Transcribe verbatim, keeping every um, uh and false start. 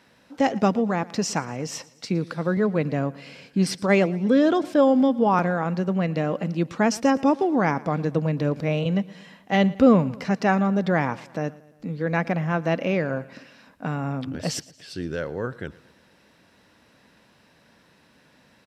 that bubble wrap to size to cover your window. You spray a little film of water onto the window and you press that bubble wrap onto the window pane and boom, cut down on the draft. That you're not going to have that air. Um, I see that working.